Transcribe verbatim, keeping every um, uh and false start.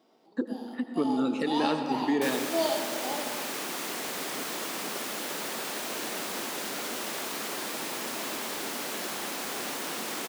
كنا هنحل أزمة كبيرة يعني.